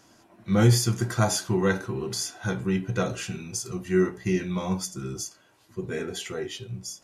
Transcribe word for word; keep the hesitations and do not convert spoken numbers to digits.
Most of the classical records had reproductions of European masters for the illustrations.